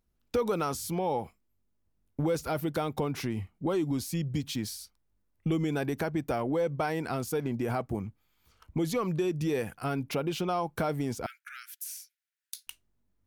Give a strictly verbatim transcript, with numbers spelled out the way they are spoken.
Togo na small West African country where you go see beaches. Lomé na the capital where buying and selling dey happen. Museum dey there and traditional carvings and crafts.